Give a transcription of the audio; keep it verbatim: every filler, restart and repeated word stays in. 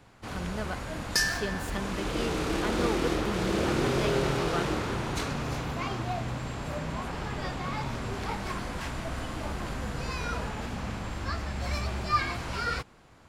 ꯐꯪꯅꯕ ꯁꯦꯝꯁꯪꯗꯒꯤ ꯑꯅꯧꯕ T V ꯑꯃ ꯂꯩꯅꯕ